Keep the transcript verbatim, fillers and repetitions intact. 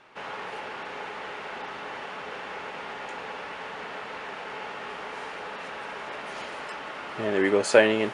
And there we go, signing in.